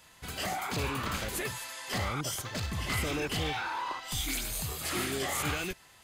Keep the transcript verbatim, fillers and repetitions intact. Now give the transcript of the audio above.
取るに立つ。なんだそれ。その方が上貫く。